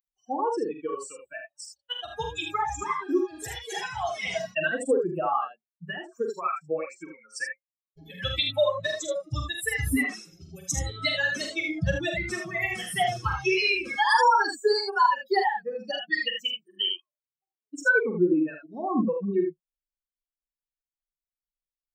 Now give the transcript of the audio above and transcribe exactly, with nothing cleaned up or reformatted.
pause it, it goes so fast. The funky fresh rapper who can take it out! And I swear to God, that's Chris Rock's voice doing the same. You're looking for a better with the senses. We're chatting dead on the game and ready to win the same fucking. I want to sing about a cat who's got bigger teeth than me. It's not even really that long, but when you're